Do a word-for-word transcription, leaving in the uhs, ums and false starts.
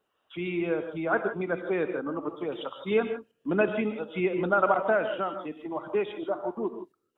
في في عده ملفات انا نربط فيها شخصيا من ألفين في من أربعطاش جانفي ألفين وأحد عشر الى حدود